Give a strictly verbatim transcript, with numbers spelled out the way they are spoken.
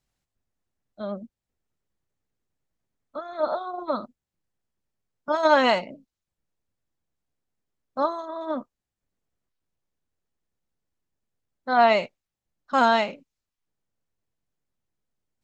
うん。うんうん。はい。ああ、はい。はい。